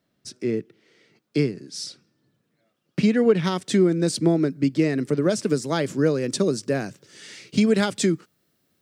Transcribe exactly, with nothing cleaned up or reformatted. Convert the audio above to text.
it is. Peter would have to, in this moment, begin, and for the rest of his life, really, until his death, he would have to